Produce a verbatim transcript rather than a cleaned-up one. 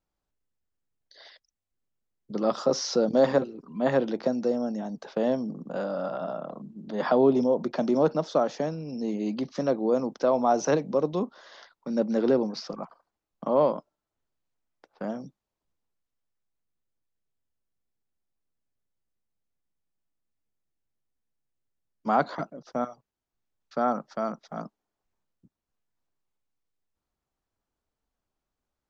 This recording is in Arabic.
بالاخص ماهر ماهر اللي كان دايما يعني انت فاهم آه بيحاول يمو... كان بيموت نفسه عشان يجيب فينا جوان وبتاع، ومع ذلك برضه كنا بنغلبهم الصراحة. اه فاهم. معاك حق فعلا. فعلا فعلا فعلا.